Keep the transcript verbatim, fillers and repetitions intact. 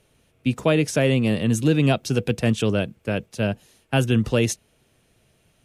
be quite exciting and, and is living up to the potential that, that uh, has been placed